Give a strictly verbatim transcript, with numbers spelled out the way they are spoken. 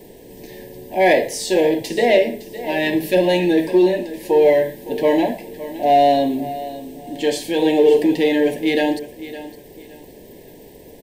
Alright, so today I am filling the coolant for the Tormek. Um, just filling a little container with eight ounce